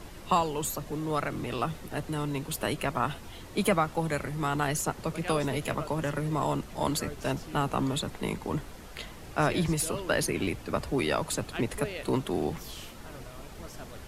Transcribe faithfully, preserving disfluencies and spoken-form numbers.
hallussa kuin nuoremmilla. Että ne on niinku sitä ikävää, ikävää kohderyhmää näissä. Toki toinen ikävä kohderyhmä on, on sitten nämä tämmöiset niin kuin, ä, ihmissuhteisiin liittyvät huijaukset, mitkä tuntuu